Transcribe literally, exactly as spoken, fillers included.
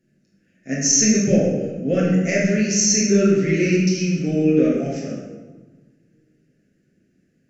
And Singapore won every single relay team gold on offer.